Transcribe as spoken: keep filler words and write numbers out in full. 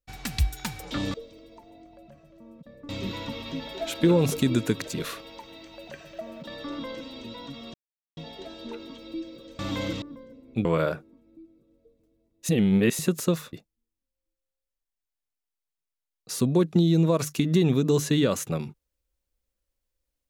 Шпионский детектив. Два. Семь месяцев. Субботний январский день выдался ясным.